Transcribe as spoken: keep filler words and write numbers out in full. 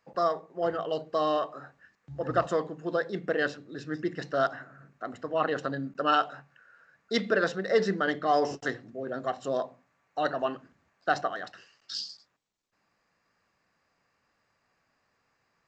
voin aloittaa, voin katsoa, kun puhutaan imperialismin pitkästä tämmöistä varjosta, niin tämä imperialismin ensimmäinen kausi voidaan katsoa alkavan tästä ajasta.